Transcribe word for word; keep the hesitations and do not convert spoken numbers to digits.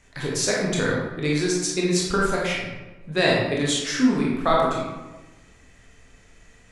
At its second term, it exists in its perfection. Then it is truly property.